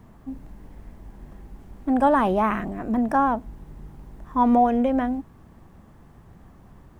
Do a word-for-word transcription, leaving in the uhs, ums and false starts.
มันก็หลายอย่างอ่ะมันก็ฮอร์โมนด้วยมั้ง